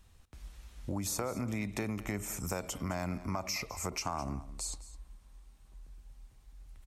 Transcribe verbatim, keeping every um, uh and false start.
We certainly didn't give that man much of a chance.